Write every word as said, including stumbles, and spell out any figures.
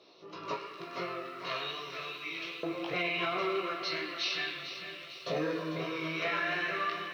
Pay no attention to me.